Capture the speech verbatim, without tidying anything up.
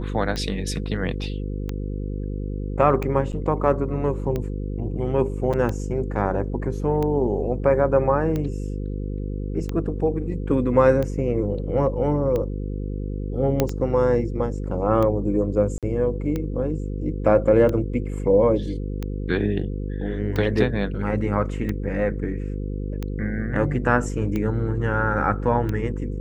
fone assim recentemente? Cara, o que mais tem tocado no meu fone, no meu fone assim, cara, é porque eu sou uma pegada mais. Escuto um pouco de tudo, mas assim, uma, uma, uma música mais, mais calma, digamos assim, é o que mais e tá, tá ligado? Um Pink Floyd, Sei, um tô Red, entendendo, um velho. Red Hot Chili Peppers. É o que Hum, tá assim, digamos, na- atualmente